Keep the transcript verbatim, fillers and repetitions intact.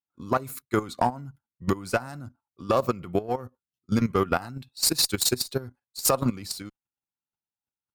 Life Goes On, Roseanne, Love and War, Limbo Land, Sister Sister, Suddenly Sue.